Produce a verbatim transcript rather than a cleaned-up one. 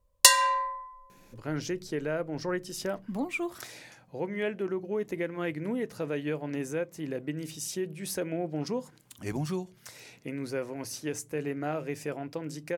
Bringer qui est là. Bonjour Laetitia. Bonjour. Romuald Delegros est également avec nous. Il est travailleur en ESAT. Il a bénéficié du SAMO. Bonjour. Et bonjour. Et nous avons aussi Estelle Aymar, référente handicap